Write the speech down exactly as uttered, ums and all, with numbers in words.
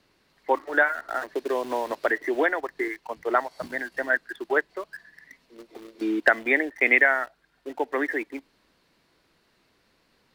fórmula a nosotros no, nos pareció bueno porque controlamos también el tema del presupuesto y, y también genera un compromiso distinto.